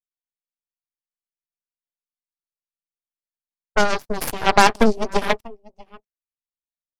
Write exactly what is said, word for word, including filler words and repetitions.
خلاص ماشي، هبعتلك فيديوهات.